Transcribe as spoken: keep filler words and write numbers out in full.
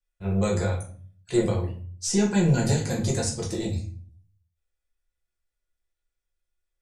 lembaga ribawi. Siapa yang mengajarkan kita seperti ini?